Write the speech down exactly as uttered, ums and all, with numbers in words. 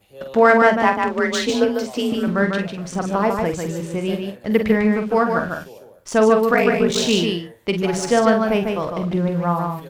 For a month afterwards, she looked to see him emerging from some high place in the city and appearing before her. So afraid was she that he was still unfaithful and doing wrong.